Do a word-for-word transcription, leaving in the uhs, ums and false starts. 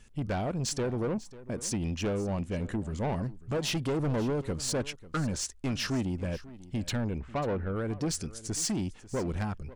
He bowed and stared a little at seeing Joe on Vancouver's arm, but she gave him a look of such earnest entreaty that he turned and followed her at a distance to see what would happen.